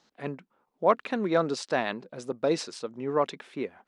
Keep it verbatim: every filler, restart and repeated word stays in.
And what can we understand as the basis of neurotic fear?